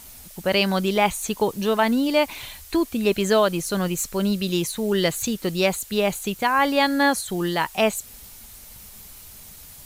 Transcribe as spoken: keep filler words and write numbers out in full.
occuperemo di lessico giovanile. Tutti gli episodi sono disponibili sul sito di S B S Italian, sulla S